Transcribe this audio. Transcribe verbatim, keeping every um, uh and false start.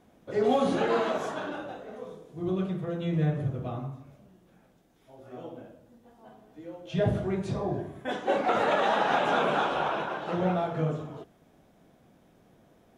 It was. It was. We were looking for a new name for the band. What was the old name? The old Jeffrey Tull. It wasn't that good.